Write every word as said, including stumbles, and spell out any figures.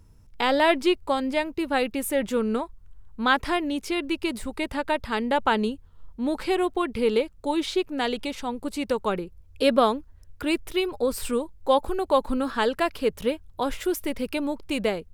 Allergic কনজাংক্টিভাইটিসের জন্য, মাথার নিচের দিকে ঝুঁকে থাকা ঠান্ডা পানি মুখের ওপর ঢেলে কৈশিক নালীকে সংকুচিত করে এবং কৃত্রিম অশ্রু কখনও কখনও হালকা ক্ষেত্রে অস্বস্তি থেকে মুক্তি দেয়।